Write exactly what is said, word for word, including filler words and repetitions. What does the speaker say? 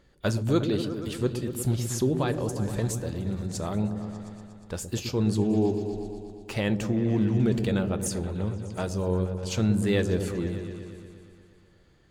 Also wirklich, ich würde jetzt mich so weit aus dem Fenster lehnen und sagen, das ist schon so Cantu Lumit Generation, ne? Also schon sehr, sehr früh.